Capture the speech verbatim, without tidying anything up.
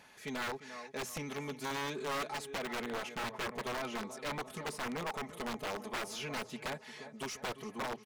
final, a síndrome de uh, Asperger, eu acho que não é claro para toda a gente. É uma perturbação neurocomportamental de base genética do espectro do autismo